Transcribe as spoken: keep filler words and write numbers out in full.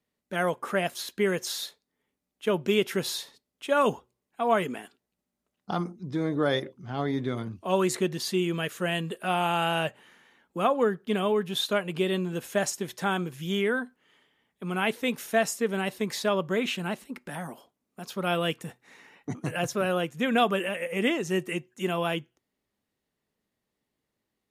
Barrel Craft Spirits, Joe Beatrice. Joe, how are you, man? I'm doing great. How are you doing? Always good to see you, my friend. Uh, well, we're, you know, we're just starting to get into the festive time of year. And when I think festive and I think celebration, I think barrel. That's what I like to, that's what I like to do. No, but it is, it, it, you know, I,